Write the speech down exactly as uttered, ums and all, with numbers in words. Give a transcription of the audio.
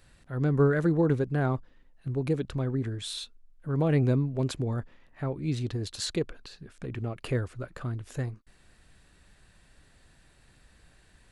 I remember every word of it now, and will give it to my readers, reminding them once more how easy it is to skip it if they do not care for that kind of thing.